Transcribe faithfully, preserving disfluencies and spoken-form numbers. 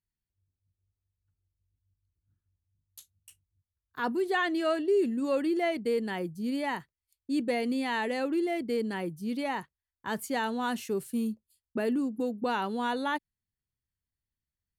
Àbújá ni olú-ìlú orílẹ̀-èdè Nàìjíríà. Ibẹ̀ ni ààrẹ orílẹ̀-èdè Nàìjíríà àti àwọn aṣòfin, pẹ̀lú gbogbo àwọn aláṣẹ